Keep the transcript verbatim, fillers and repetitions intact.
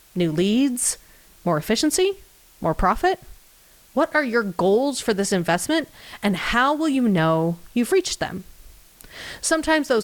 New leads? More efficiency? More profit? What are your goals for this investment, and how will you know you've reached them? Sometimes those